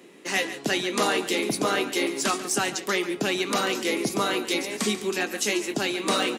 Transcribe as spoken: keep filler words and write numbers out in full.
Head playing mind games, mind games up inside your brain. We playing mind games, mind games. People never change, they playing mind